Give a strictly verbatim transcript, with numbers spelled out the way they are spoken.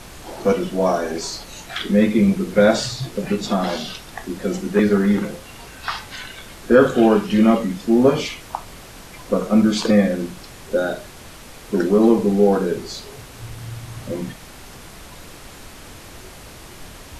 but is wise, making the best of the time, because the days are evil. Therefore, do not be foolish, but understand that the will of the Lord is. And